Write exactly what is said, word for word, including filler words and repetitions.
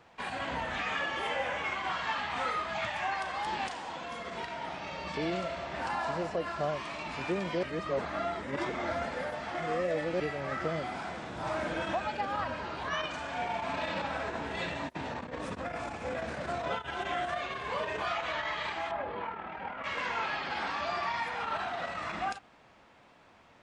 See? She's just like calm. She's doing good. Just like, yeah, we're getting on the turn. Oh my god!